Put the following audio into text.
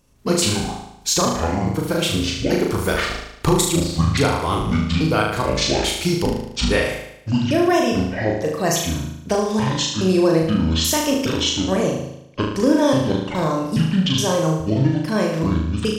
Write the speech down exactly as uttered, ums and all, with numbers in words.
Like Zoom. Start hiring professionals like a professional. Post your free job on LinkedIn dot com slash people today. You're ready. The question. The last thing you want to do is second ring. At Blue Nile dot com, you can design a one-of-a-kind ring.